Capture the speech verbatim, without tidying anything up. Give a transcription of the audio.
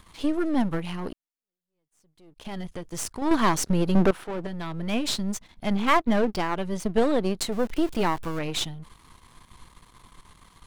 He remembered how easily he had subdued Kenneth at the schoolhouse meeting before the nominations and had no doubt of his ability to repeat the operation.